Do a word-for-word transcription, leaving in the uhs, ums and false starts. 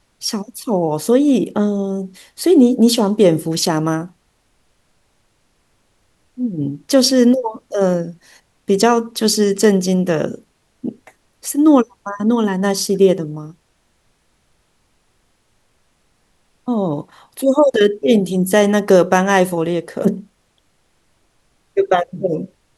小丑哦，所以嗯，所以你你喜欢蝙蝠侠吗？嗯，就是诺呃比较就是震惊的，是诺兰吗？诺兰那系列的吗？哦，最后的电影停在那个班艾弗列克的版本。